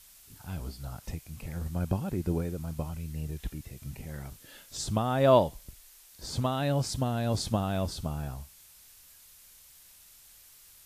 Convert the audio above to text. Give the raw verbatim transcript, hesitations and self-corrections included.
I was not taking care of my body the way that my body needed to be taken care of. Smile. Smile, smile, smile, smile.